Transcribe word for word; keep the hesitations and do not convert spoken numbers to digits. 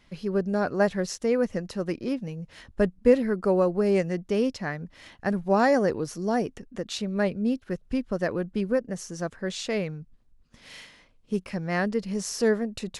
He would not let her stay with him till the evening, but bid her go away in the daytime, and while it was light, that she might meet with people that would be witnesses of her shame. He commanded his servant to